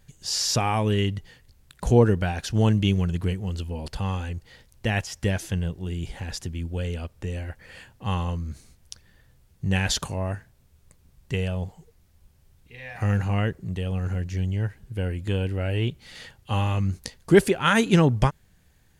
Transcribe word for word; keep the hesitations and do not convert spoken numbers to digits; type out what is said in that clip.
solid quarterbacks, one being one of the great ones of all time, that's definitely has to be way up there. Um, NASCAR, Dale yeah. Earnhardt and Dale Earnhardt Junior Very good, right? Um, Griffey, I, you know,